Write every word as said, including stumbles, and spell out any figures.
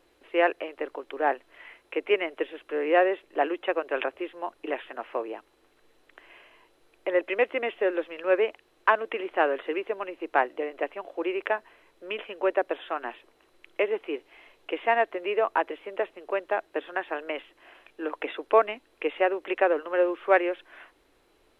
social e intercultural, que tiene entre sus prioridades la lucha contra el racismo y la xenofobia. En el primer trimestre del dos mil nueve han utilizado el Servicio Municipal de Orientación Jurídica mil cincuenta personas, es decir, que se han atendido a trescientas cincuenta personas al mes, lo que supone que se ha duplicado el número de usuarios